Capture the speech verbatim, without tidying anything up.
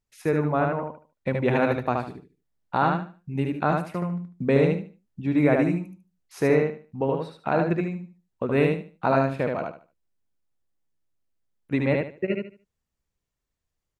ser humano en viajar al espacio? A. Neil Armstrong. B. Yuri Gagarin. C. Buzz Aldrin. O D. Alan Shepard. Primer set.